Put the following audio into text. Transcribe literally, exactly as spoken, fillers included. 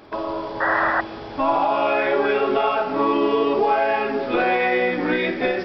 I will not move when flame wreath is